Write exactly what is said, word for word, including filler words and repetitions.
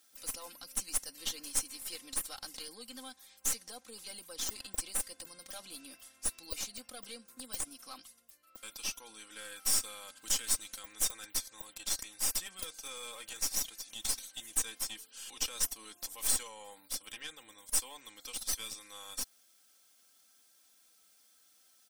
По словам активиста движения сети фермерства Андрея Логинова, всегда проявляли большой интерес к этому направлению. С площадью проблем не возникло. Эта школа является участником национально-технологической инициативы, это агентство стратегических инициатив, участвует во всем современном, инновационном и то, что связано с